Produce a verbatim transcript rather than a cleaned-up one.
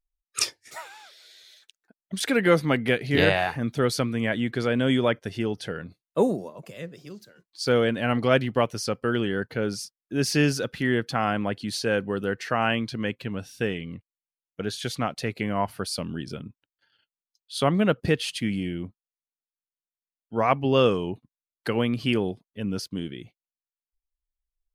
I'm just going to go with my gut here yeah. and throw something at you because I know you like the heel turn. Oh, okay. The heel turn. So, and, and I'm glad you brought this up earlier because this is a period of time, like you said, where they're trying to make him a thing, but it's just not taking off for some reason. So I'm going to pitch to you Rob Lowe going heel in this movie.